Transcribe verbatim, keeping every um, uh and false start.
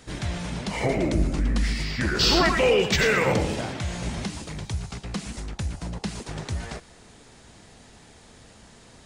Holy shit! Triple kill!